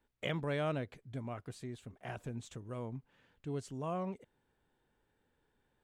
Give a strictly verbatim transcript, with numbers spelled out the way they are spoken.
embryonic democracies from Athens to Rome to its long